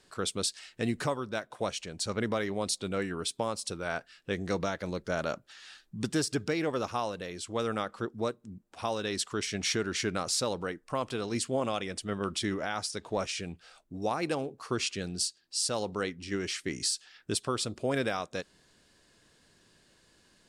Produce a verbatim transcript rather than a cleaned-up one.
Christmas, and you covered that question. So if anybody wants to know your response to that, they can go back and look that up. But this debate over the holidays, whether or not what holidays Christians should or should not celebrate, prompted at least one audience member to ask the question, why don't Christians celebrate Jewish feasts? This person pointed out that